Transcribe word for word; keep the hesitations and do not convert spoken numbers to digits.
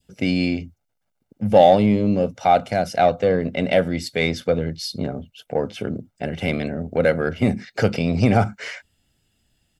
the volume of podcasts out there in, in every space, whether it's, you know, sports or entertainment or whatever, you know, cooking, you know,